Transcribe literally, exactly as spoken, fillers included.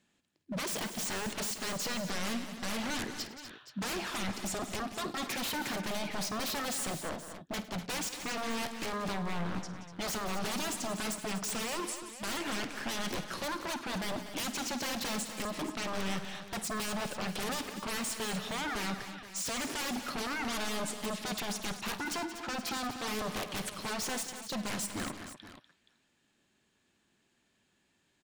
This episode is sponsored by ByHeart. ByHeart is an infant nutrition company whose mission is simple: make the best formula in the world. Using the latest in breast milk science, ByHeart created a clinically proven, easy-to-digest infant formula that's made with organic grass-fed whole milk, certified clean ingredients, and features a patented protein blend that gets closest to breast milk.